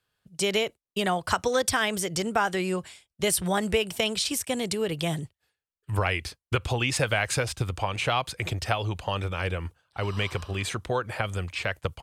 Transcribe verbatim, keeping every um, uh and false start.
did it, you know, a couple of times. It didn't bother you. This one big thing, she's going to do it again. Right. The police have access to the pawn shops and can tell who pawned an item. I would make a police report and have them check the